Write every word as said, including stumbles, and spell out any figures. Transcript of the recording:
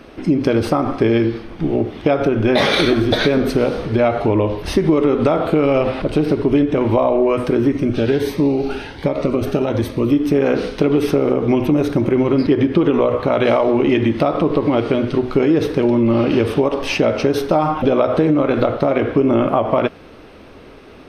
interesante, o piatră de rezistență de acolo. Sigur, dacă aceste cuvinte v-au trezit interesul, cartea vă stă la dispoziție. Trebuie să mulțumesc în primul rând editorilor care au editat-o, tocmai pentru că este un efort și acesta, de la tehnoredactare până apare